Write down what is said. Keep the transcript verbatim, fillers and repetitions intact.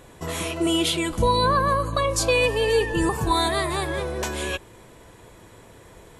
你是过换尽欢。